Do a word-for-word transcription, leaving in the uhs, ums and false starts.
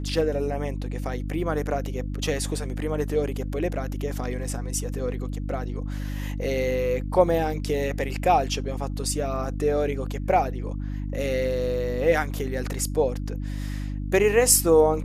c'è dell'allenamento che fai prima le pratiche, cioè scusami, prima le teoriche e poi le pratiche, fai un esame sia teorico che pratico. E come anche per il calcio abbiamo fatto sia teorico che pratico, e, e anche gli altri sport. Per il resto